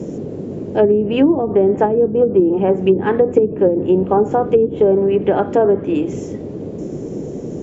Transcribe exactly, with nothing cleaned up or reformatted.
A review of the entire building has been undertaken in consultation with the authorities.